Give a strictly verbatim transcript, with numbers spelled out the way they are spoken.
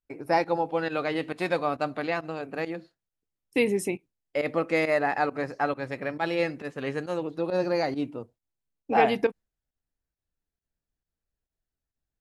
¿Sabes cómo ponen los gallos pechitos cuando están peleando entre ellos? Sí, sí, sí. Es porque la- a lo que, a lo que se creen valientes se le dicen, no, tú tú que te crees gallito. ¿Sabes? Gallito.